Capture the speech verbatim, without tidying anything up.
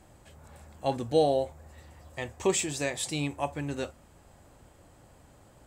of the bowl and pushes that steam up into the